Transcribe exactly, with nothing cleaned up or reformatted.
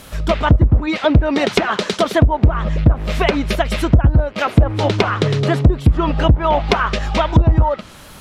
Toi pas t'es pris en deux médias, ton chef au bas, t'as fait it, ça que ce talent qu'a fait faux pas. Destruction campé en bas, pas brûler.